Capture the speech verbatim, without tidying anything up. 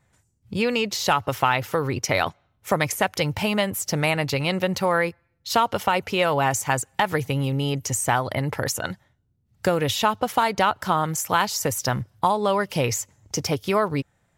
You need Shopify for retail. From accepting payments to managing inventory, Shopify P O S has everything you need to sell in person. Go to shopify.com slash system, all lowercase, to take your re-